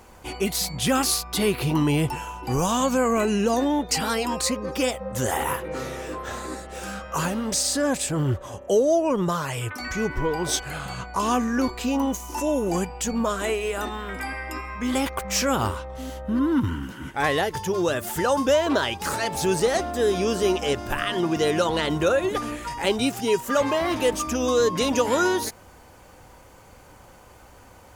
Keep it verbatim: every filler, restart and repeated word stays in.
It's just taking me rather a long time to get there. I'm certain all my pupils are looking forward to my, um, lecture. Hmm. I like to uh, flambe my crêpe Suzette uh, using a pan with a long handle, and if the flambe gets too uh, dangerous,